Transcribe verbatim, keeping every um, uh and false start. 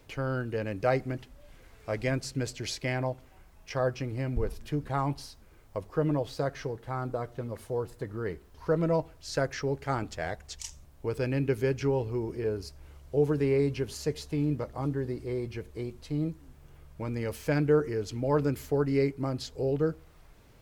turned an indictment against Mister Scannell, charging him with two counts of criminal sexual conduct in the fourth degree. Criminal sexual contact with an individual who is over the age of sixteen but under the age of eighteen, when the offender is more than forty-eight months older